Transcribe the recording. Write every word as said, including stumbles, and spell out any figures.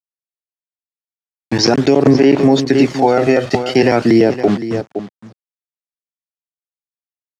Im Sanddornweg musste die Feuerwehr die Keller leer pumpen.